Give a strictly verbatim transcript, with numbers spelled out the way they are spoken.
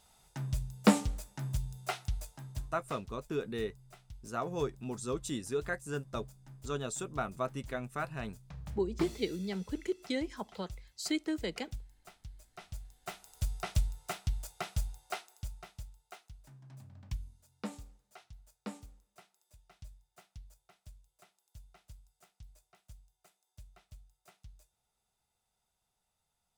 Tác phẩm có tựa đề Giáo hội một dấu chỉ giữa các dân tộc do nhà xuất bản Vatican phát hành. Buổi giới thiệu nhằm khuyến khích giới học thuật suy tư về cách